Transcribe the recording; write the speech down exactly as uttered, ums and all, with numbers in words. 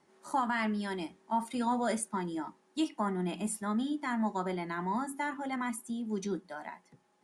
خاورمیانه، آفریقا و اسپانیا یک قانون اسلامی در مقابل نماز در حال مستی وجود دارد.